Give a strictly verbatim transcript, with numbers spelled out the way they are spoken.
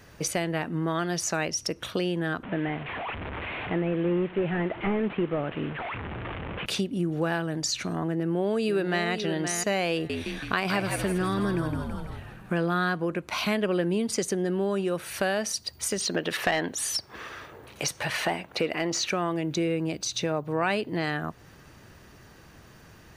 They send out monocytes to clean up the mess, and they leave behind antibodies to keep you well and strong. And the more you the imagine more you and imagine, say, I have, I have a phenomenal, phenomenal, reliable, dependable immune system, the more your first system of defense is perfected and strong and doing its job right now.